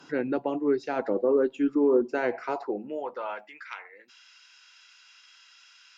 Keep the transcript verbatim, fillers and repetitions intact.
人的帮助下找到了居住在卡土穆的丁卡人。